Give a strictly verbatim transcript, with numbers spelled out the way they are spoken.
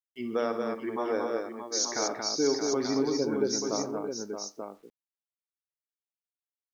inverno, primavera, scarse o quasi nulle nell'estate.